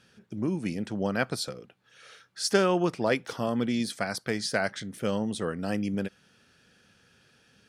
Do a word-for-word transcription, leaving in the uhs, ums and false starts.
the movie into one episode. Still, with light comedies, fast-paced action films, or a ninety minute